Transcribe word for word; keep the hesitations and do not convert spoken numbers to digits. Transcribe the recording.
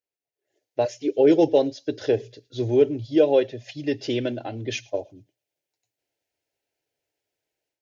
Was die Eurobonds betrifft, so wurden hier heute viele Themen angesprochen.